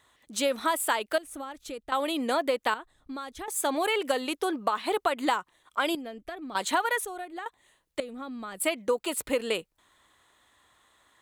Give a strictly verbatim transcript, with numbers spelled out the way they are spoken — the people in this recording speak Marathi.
जेव्हा सायकलस्वार चेतावणी न देता माझ्या समोरील गल्लीतून बाहेर पडला आणि नंतर माझ्यावरच ओरडला तेव्हा माझे डोकेच फिरले.